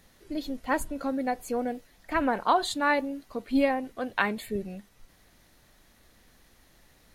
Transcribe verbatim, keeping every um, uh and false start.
Die üblichen Tastenkombinationen kann man ausschneiden, kopieren und einfügen.